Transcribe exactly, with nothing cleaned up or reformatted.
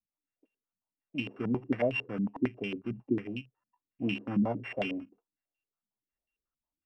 Il se retira sur une côte d'Hespérie où son âme s'allonge.